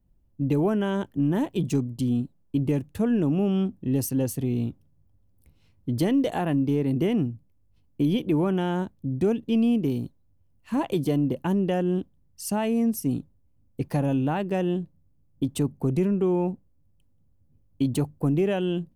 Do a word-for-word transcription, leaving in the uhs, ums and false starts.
nde wona naa e jobdi e nder tolno mum les lesre. Jannde arandeere nden e yiɗi wona dolɗiniinde haa e jannde anndal sayensi e karallaagal e cokkodirndo e jokkondiral